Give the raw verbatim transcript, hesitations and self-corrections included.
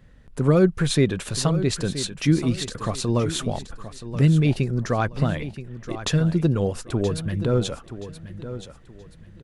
The road proceeded for some distance due east across a low swamp, then meeting the dry plain, it turned to the north towards Mendoza.